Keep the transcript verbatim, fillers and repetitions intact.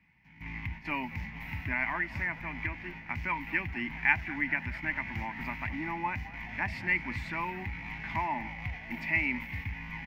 So, did I already say I felt guilty? I felt guilty after we got the snake off the wall because I thought, you know what? That snake was so calm and tame